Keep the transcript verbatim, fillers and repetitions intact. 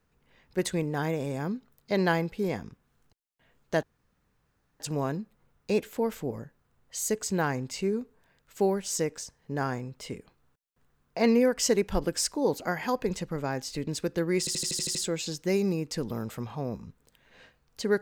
between nine a m and nine p m That's one eight four four, six nine two, four six nine two. And New York City Public Schools are helping to provide students with the resources they need to learn from home. To